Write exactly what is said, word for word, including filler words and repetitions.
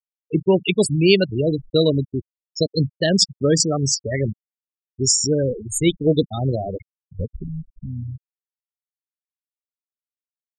ik, was, ik was mee met heel de film. Ik, ik zat intens gefluisterd aan het scherm. Dus uh, zeker ook een aanrader.